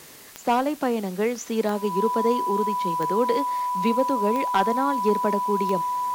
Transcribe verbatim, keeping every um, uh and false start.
சாலை பயணங்கள் சீராக இருப்பதை உறுதி செய்வதோடு விபத்துகள் அதனால் ஏற்படக்கூடிய